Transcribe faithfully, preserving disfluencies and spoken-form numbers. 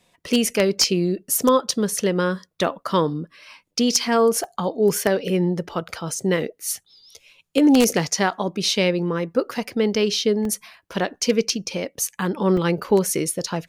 please go to smart muslimah dot com. Details are also in the podcast notes. In the newsletter, I'll be sharing my book recommendations, productivity tips, and online courses that I've